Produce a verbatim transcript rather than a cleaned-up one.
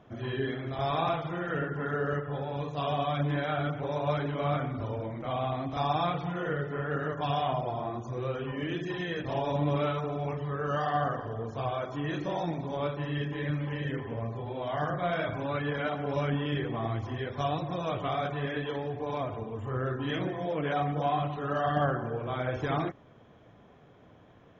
应大势至菩萨念佛圆通章，大势至法王子与其同论五十二菩萨即从作地定力佛祖二百佛业我以往昔恒河沙界有佛主持并无量光十二如来相